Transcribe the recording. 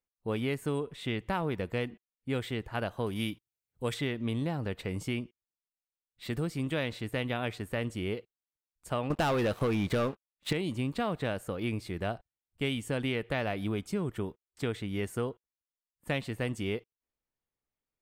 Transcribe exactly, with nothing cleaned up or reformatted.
我耶稣是大卫的根，又是他的后裔，我是明亮的晨星。使徒行传十三章二十三节，从大卫的后裔中，神已经照着所应许的，给以色列带来一位救主，就是耶稣。三十三节，